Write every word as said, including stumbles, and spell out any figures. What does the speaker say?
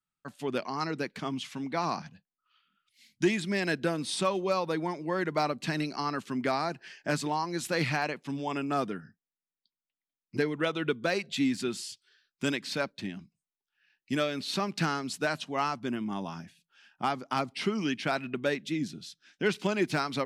for the honor that comes from God. These men had done so well, they weren't worried about obtaining honor from God as long as they had it from one another. They would rather debate Jesus than accept him. You know, and sometimes that's where I've been in my life. I've, I've truly tried to debate Jesus. There's plenty of times I've